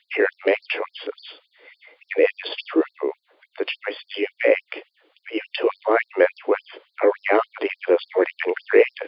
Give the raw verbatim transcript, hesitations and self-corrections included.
here to make choices. And it is true, the choices you make lead to alignment with a reality that has already been created.